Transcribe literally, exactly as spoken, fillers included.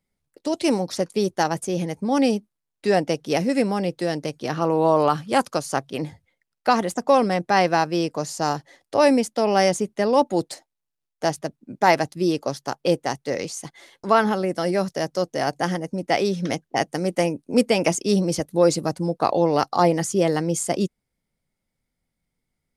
tutkimukset viittaavat siihen, että moni työntekijä, hyvin moni työntekijä haluaa olla jatkossakin kahdesta kolmeen päivää viikossa toimistolla ja sitten loput tästä päivät viikosta etätöissä. Vanhan liiton johtaja toteaa tähän, että mitä ihmettä, että miten, mitenkäs ihmiset voisivat muka olla aina siellä, missä itse